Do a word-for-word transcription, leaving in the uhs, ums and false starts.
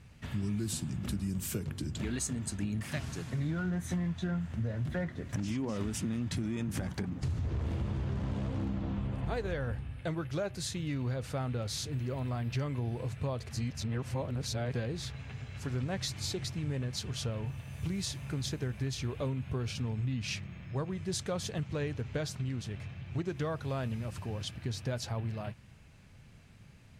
You are listening to The Infected. You're listening to The Infected. And you're listening to The Infected. And you are listening to The Infected. Hi there, and we're glad to see you have found us in the online jungle of podcasts near Nirvana days. For the next sixty minutes or so, please consider this your own personal niche, where we discuss and play the best music, with a dark lining of course, because that's how we like.